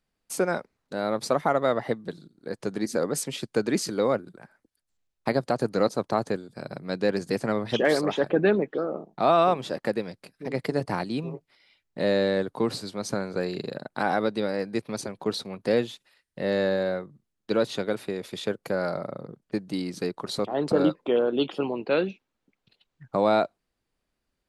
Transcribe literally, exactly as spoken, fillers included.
بس انا انا بصراحه انا بقى بحب التدريس أوي، بس مش التدريس اللي هو الحاجه بتاعه الدراسه بتاعه المدارس ديت، انا ما مش بحبش أ- مش صراحه. اكاديميك، اه. اه اه مش اكاديميك، حاجه كده تعليم. م- آه الكورسز مثلا زي آه بدي اديت مثلا كورس مونتاج. آه دلوقتي شغال في في شركه بتدي زي كورسات. يعني انت ليك ليك في المونتاج. هو